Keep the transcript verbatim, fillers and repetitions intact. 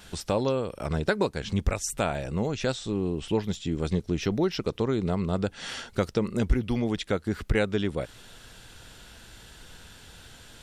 стала, она и так была, конечно, непростая, но сейчас сложностей возникло еще больше, которые нам надо как-то придумывать, как их преодолевать.